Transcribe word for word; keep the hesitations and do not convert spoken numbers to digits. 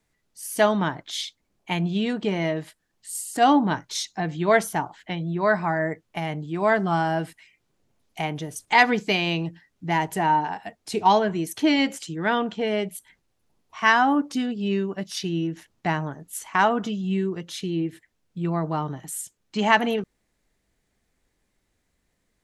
so much and you give so much of yourself and your heart and your love and just everything that uh, to all of these kids, to your own kids, how do you achieve balance? How do you achieve your wellness? Do you have any